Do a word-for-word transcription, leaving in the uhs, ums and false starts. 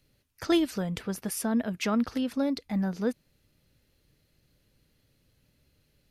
Cleveland was the son of John Cleveland and Elizabeth